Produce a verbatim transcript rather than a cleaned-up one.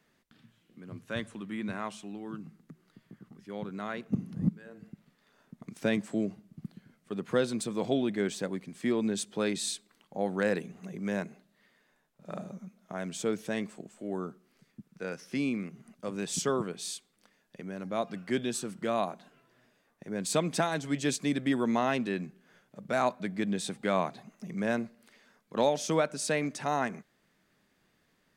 Amen. I'm thankful to be in the house of the Lord with you all tonight. Amen. I'm thankful for the presence of the Holy Ghost that we can feel in this place already. Amen. Uh, I am so thankful for the theme of this service. Amen. About the goodness of God. Amen. Sometimes we just need to be reminded about the goodness of God. Amen. But also at the same time,